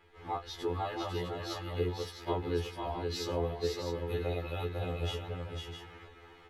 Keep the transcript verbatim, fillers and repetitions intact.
March to High It was published on the Soul